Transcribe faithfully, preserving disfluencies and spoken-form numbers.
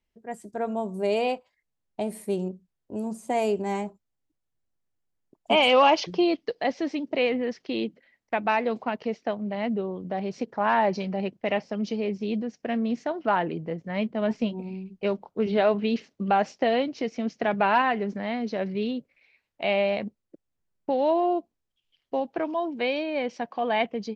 para se promover, enfim, não sei, né? É, eu acho que essas empresas que trabalham com a questão, né, do, da reciclagem, da recuperação de resíduos, para mim são válidas, né? Então, assim, uhum. eu já ouvi bastante, assim, os trabalhos, né? Já vi é, por, por promover essa coleta de